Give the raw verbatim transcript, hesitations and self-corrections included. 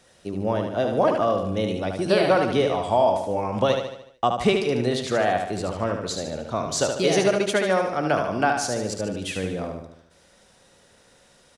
one uh, one of many. Like they're yeah. gonna get a haul for him, but a pick in this draft is one hundred percent gonna come. So yeah. is it gonna be Trae Young? Uh, no, I'm not saying it's gonna be Trae Young.